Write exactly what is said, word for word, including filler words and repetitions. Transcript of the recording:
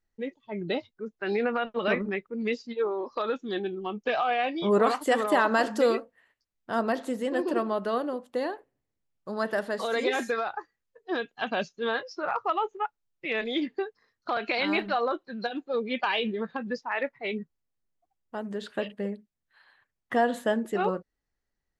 نضحك ضحك واستنينا بقى لغاية طب ما يكون مشي وخالص من المنطقة يعني، ورحت ورحت يا اختي مروحة البيت. عملته، عملتي زينة رمضان وبتاع وما ورجعت تقفشتيش؟ بقى اتقفشت ماشي لا خلاص بقى يعني. خلاص كأني اه، خلصت الدرس وجيت عادي محدش عارف حاجة. محدش خد باله. كارثة انتي بس برضه.